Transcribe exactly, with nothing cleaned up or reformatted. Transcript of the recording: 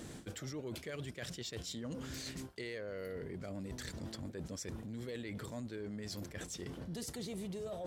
Toujours au cœur du quartier Châtillon et, euh, et ben on est très content d'être dans cette nouvelle et grande maison de quartier. De ce que j'ai vu dehors,